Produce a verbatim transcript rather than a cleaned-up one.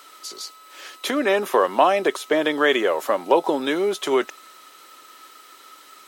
Tune in for a mind-expanding radio from local news to a